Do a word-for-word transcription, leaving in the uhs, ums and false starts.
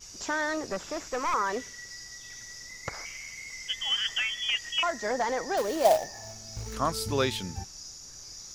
turn the system on larger than it really is. Constellation.